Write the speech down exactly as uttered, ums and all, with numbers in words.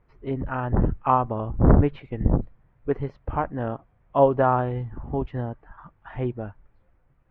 in Ann Arbor, Michigan with his partner Odile Hochner Haber.